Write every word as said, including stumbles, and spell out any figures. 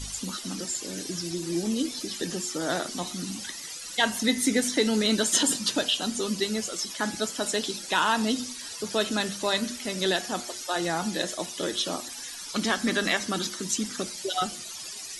Jetzt macht man das äh, sowieso nicht. Ich finde das äh, noch ein ganz witziges Phänomen, dass das in Deutschland so ein Ding ist. Also ich kannte das tatsächlich gar nicht, bevor ich meinen Freund kennengelernt habe vor zwei Jahren. Der ist auch Deutscher. Und der hat mir dann erstmal das Prinzip verklärt.